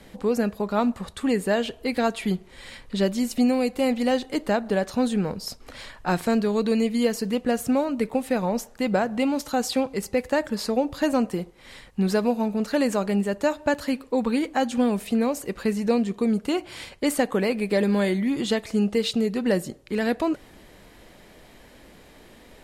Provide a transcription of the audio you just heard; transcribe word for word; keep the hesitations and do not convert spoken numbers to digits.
propose un programme pour tous les âges et gratuit. Jadis, Vinon était un village étape de la transhumance. Afin de redonner vie à ce déplacement, des conférences, débats, démonstrations et spectacles seront présentés. Nous avons rencontré les organisateurs Patrick Aubry, adjoint aux finances et président du comité, et sa collègue également élue, Jacqueline Techné de Blazy. Ils répondent